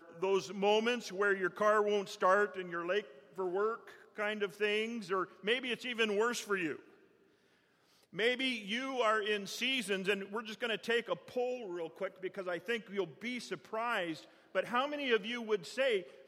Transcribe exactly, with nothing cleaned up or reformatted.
those moments where your car won't start and you're late for work kind of things, or maybe it's even worse for you. Maybe you are in seasons, and we're just going to take a poll real quick because I think you'll be surprised, but how many of you would say